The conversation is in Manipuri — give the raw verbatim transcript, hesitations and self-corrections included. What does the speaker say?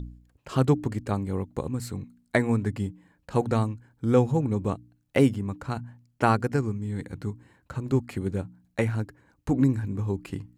ꯊꯥꯗꯣꯛꯄꯒꯤ ꯇꯥꯡ ꯌꯧꯔꯛꯄ ꯑꯃꯁꯨꯡ ꯑꯩꯉꯣꯟꯗꯒꯤ ꯊꯧꯗꯥꯡ ꯂꯧꯍꯧꯅꯕ ꯑꯩꯒꯤ ꯃꯈꯥ ꯇꯥꯒꯗꯕ ꯃꯤꯑꯣꯏ ꯑꯗꯨ ꯈꯪꯗꯣꯛꯈꯤꯕꯗ ꯑꯩꯍꯥꯛ ꯄꯨꯛꯅꯤꯡ ꯍꯟꯕ ꯍꯧꯈꯤ ꯫